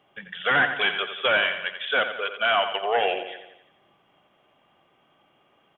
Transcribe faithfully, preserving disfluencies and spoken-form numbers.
exactly the same, except that now the roles